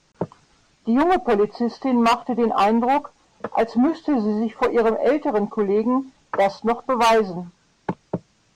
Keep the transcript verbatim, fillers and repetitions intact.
Die junge Polizistin machte den Eindruck, als müsste sie sich vor ihrem älteren Kollegen erst noch beweisen.